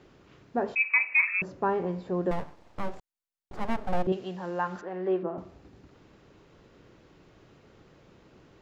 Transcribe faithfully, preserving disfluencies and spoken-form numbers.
but she broke her spine and shoulder and started bleeding in her lungs and liver.